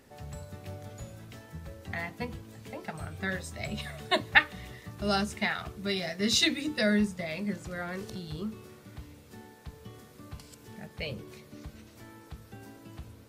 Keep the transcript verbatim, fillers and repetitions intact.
And I think, I think I'm on Thursday. I lost count. But yeah, this should be Thursday because we're on E. I think.